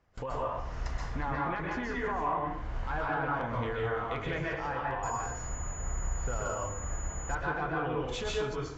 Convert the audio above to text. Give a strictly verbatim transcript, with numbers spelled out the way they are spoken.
Well, now, now next to your phone, I have an iPhone here. It connects to iPod. So that's what that little chip was